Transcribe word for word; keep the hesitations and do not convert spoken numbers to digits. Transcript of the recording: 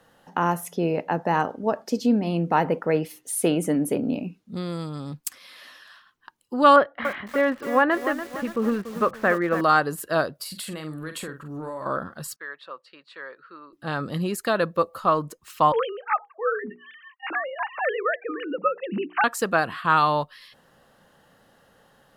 ask you about what did you mean by the grief seasons in you? Mm. Well, there's one of the people whose books I read a lot is a teacher named Richard Rohr, a spiritual teacher who, um, and he's got a book called Falling Upward. I highly recommend the book, and he talks about how